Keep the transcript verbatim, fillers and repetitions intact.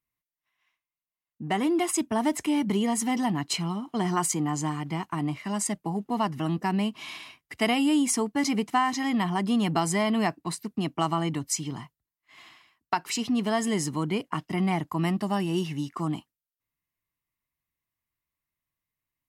Belinda si plavecké brýle zvedla na čelo, lehla si na záda a nechala se pohupovat vlnkami, které její soupeři vytvářeli na hladině bazénu, jak postupně plavali do cíle. Pak všichni vylezli z vody a trenér komentoval jejich výkony.